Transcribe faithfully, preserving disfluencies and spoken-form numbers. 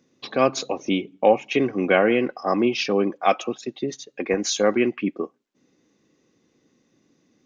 Postcards of the Austrian-Hungarian Army showing atrocities against Serbian people.